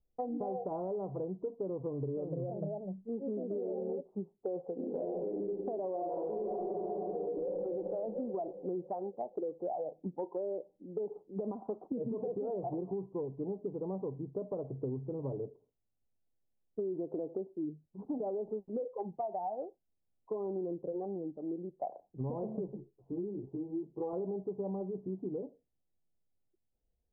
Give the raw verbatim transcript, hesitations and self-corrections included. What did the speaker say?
Saltada en la frente, pero sonriendo. Sonriendo. Sí, sí, sí, muy chistoso. Pero bueno, es igual, me encanta, creo que hay un poco de, de, de masoquismo. Es lo que te iba a decir justo, tienes que ser masoquista para que te guste el ballet. Sí, yo creo que sí. Y a veces lo he comparado con un entrenamiento militar. No, es que sí, sí, probablemente sea más difícil, ¿eh?